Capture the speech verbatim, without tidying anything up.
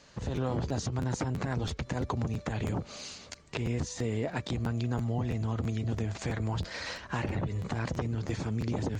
hacerlo la Semana Santa al hospital comunitario, que es eh, aquí en Manguina Mole, enorme, lleno de enfermos, a reventar, lleno de familias de,